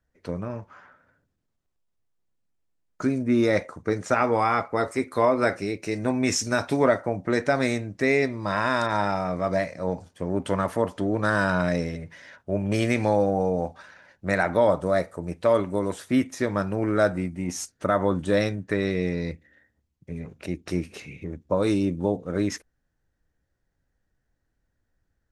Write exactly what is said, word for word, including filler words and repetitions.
no? Quindi ecco, pensavo a qualche cosa che, che non mi snatura completamente, ma vabbè, ho, ho avuto una fortuna e un minimo me la godo, ecco, mi tolgo lo sfizio, ma nulla di, di stravolgente eh, che, che- che poi boh, rischia